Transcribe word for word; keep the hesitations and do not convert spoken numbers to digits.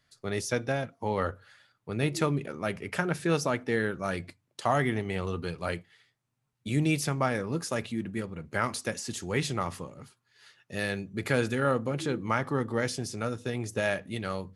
when they said that, or when they told me, like, it kind of feels like they're like targeting me a little bit. Like, you need somebody that looks like you to be able to bounce that situation off of. And because there are a bunch of microaggressions and other things that, you know,